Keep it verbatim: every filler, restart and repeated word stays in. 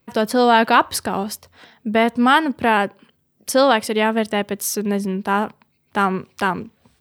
to cilvēku apskaust, bet, manuprāt, cilvēks ir jāvērtē pēc, nezinu, tā, tām, tām